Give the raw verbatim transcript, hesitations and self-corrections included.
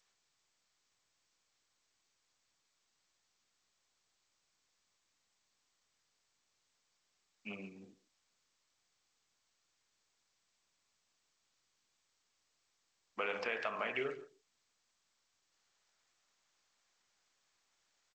Ừm. Bà định thuê tầm mấy đứa?